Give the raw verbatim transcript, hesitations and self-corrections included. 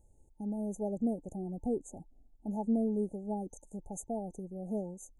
I may as well admit that I am a poacher, and have no legal right to the prosperity of your hills.